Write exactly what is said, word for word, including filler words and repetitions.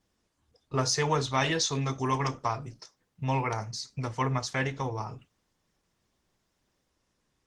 Les seues baies són de color groc pàl·lid, molt grans, de forma esfèrica oval.